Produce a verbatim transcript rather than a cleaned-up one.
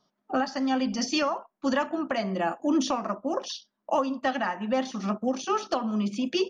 La senyalització podrà comprendre un sol recurs o integrar diversos recursos del municipi